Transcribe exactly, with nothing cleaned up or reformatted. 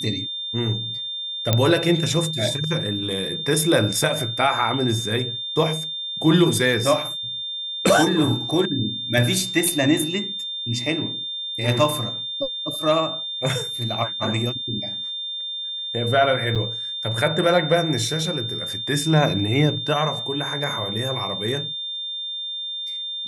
اشتري. امم طب بقول لك، انت شفت الشاشه ال- التسلا السقف بتاعها عامل ازاي؟ تحفه، كله ازاز. تحفه. كله كله ما فيش تسلا نزلت مش حلوه. هي امم طفره، طفره في العربيات كلها. هي فعلا حلوه. طب خدت بالك بقى من الشاشه اللي بتبقى في التسلا ان هي بتعرف كل حاجه حواليها العربيه؟